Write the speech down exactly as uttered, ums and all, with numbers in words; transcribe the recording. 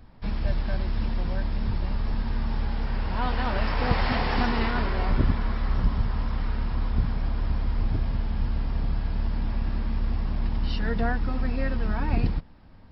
That's how these people working today. I don't know, there's still people coming out of there. Sure dark over here to the right.